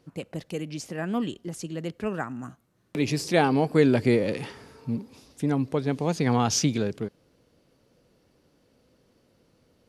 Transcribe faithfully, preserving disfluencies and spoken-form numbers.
perché registreranno lì la sigla del programma. Registriamo quella che fino a un po' di tempo fa si chiamava sigla del programma.